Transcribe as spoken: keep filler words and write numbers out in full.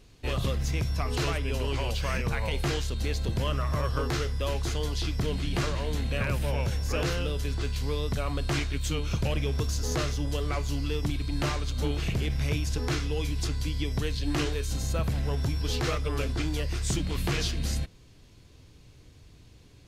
Her TikTok trial home. I can't force a bitch to wanna earn her grip, dog. Soon she gon' be her own downfall. Self-love is the drug I'm addicted to. Audiobooks of Sun Tzu and Lao Tzu live me to be knowledgeable. It pays to be loyal to the original. It's a sufferer we were struggling, being superficial.